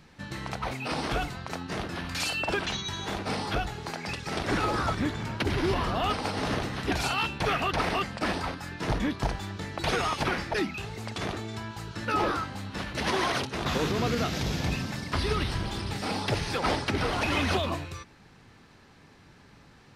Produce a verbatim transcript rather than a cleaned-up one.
こまでだ。千鳥。